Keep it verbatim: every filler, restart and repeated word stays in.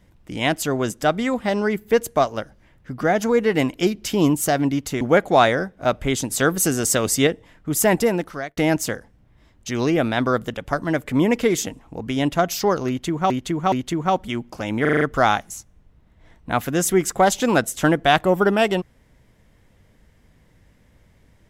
The answer was W. Henry Fitzbutler, who graduated in eighteen seventy-two. Wickwire, a patient services associate, who sent in the correct answer. Julie, a member of the Department of Communication, will be in touch shortly to help, to help, to help you claim your prize. Now for this week's question, let's turn it back over to Megan.